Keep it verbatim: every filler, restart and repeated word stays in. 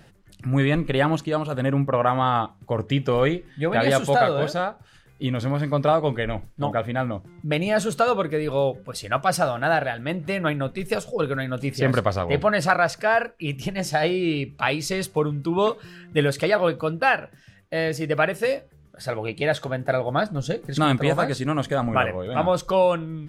Muy bien, creíamos que íbamos a tener un programa cortito hoy, Yo que había asustado, poca cosa, ¿eh? Y nos hemos encontrado con que no, no, con que al final no. Venía asustado porque digo, pues si no ha pasado nada realmente, no hay noticias, joder que no hay noticias. Siempre pasa algo. Te pones a rascar y tienes ahí países por un tubo de los que hay algo que contar. Eh, si te parece, salvo que quieras comentar algo más, no sé. No, empieza que si no nos queda muy vale, largo. Venga. Vamos con